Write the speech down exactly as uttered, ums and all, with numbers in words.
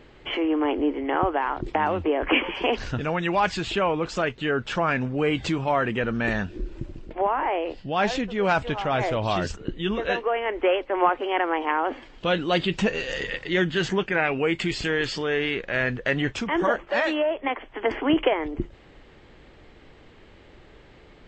issue you might need to know about. That would be okay. You know, when you watch the show, it looks like you're trying way too hard to get a man. Why? Why should you have to try so hard? You, because I'm going on dates and walking out of my house. But like you, t you're just looking at it way too seriously, and and you're too. I'm per thirty-eight next to this weekend.